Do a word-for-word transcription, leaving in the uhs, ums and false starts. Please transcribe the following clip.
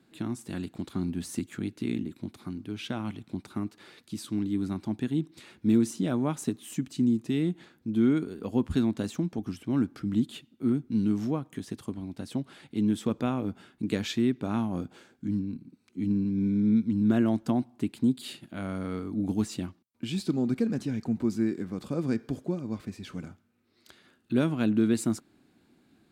c'est-à-dire les contraintes de sécurité, les contraintes de charge, les contraintes qui sont liées aux intempéries, mais aussi avoir cette subtilité de représentation pour que justement le public, eux, ne voit que cette représentation et ne soit pas euh, gâché par euh, une, une, une malentente technique euh, ou grossière. Justement, de quelle matière est composée votre œuvre et pourquoi avoir fait ces choix-là ? L'œuvre, elle devait s'inscrire